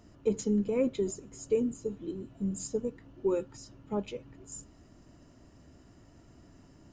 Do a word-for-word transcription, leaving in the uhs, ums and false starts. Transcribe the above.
It engages extensively in civic works projects.